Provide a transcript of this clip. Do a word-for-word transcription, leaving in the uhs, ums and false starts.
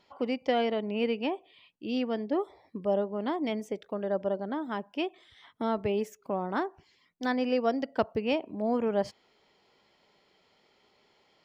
ಕುದೀತಾ ಇರೋ ನೀರಿಗೆ ಈ ಒಂದು ಬರಗುನ ನೆನೆಸಿಟ್ಕೊಂಡಿರೋ ಬರಗನ ಹಾಕಿ ಬೇಯಿಸ್ಕೊಳ್ಳೋಣ. ನಾನಿಲ್ಲಿ ಒಂದು ಕಪ್ಪಿಗೆ ಮೂರು ರಷ್ಟು